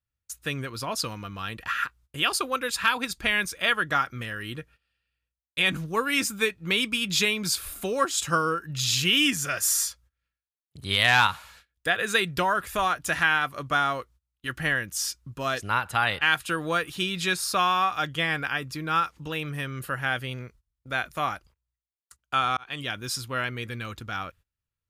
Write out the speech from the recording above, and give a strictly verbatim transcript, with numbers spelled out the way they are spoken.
thing that was also on my mind. He also wonders how his parents ever got married and worries that maybe James forced her. Jesus. Yeah. That is a dark thought to have about your parents, but it's not tight. After what he just saw, again, I do not blame him for having that thought. Uh, and yeah, this is where I made the note about